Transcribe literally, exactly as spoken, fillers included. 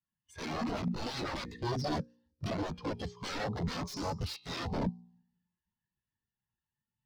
Fernand Bauer These, wie eine tote Frau gewaltsam besterben.